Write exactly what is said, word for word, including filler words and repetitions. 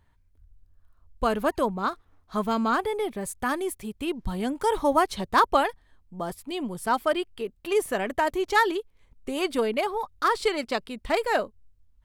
પર્વતોમાં હવામાન અને રસ્તાની સ્થિતિ ભયંકર હોવા છતાં પણ બસની મુસાફરી કેટલી સરળતાથી ચાલી તે જોઈને હું આશ્ચર્યચકિત થઈ ગયો!